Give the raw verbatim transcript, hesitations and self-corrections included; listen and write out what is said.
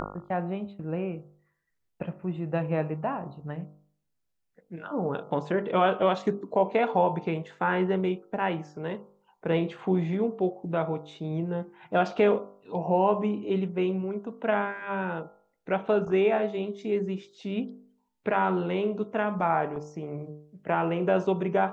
Porque a gente lê para fugir da realidade, né? Não, com certeza. Eu, eu acho que qualquer hobby que a gente faz é meio que para isso, né? Para a gente fugir um pouco da rotina. Eu acho que é, o hobby ele vem muito para para fazer a gente existir para além do trabalho, assim, para além das obrigações.